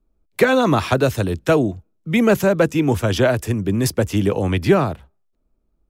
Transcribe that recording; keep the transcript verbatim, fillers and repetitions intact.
كان ما حدث للتو بمثابة مفاجأة بالنسبة لأوميديار.